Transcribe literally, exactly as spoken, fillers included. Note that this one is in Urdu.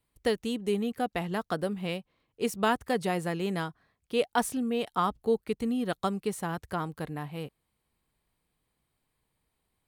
ترتیب دینے کا پہلا قدم ہے اس بات کا جائزہ لینا کہ اصل میں آپ کو کتنی رقم کے ساتھ کام کرنا ہے۔